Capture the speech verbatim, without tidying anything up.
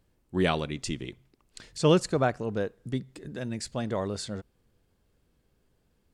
reality T V. So let's go back a little bit and explain to our listeners.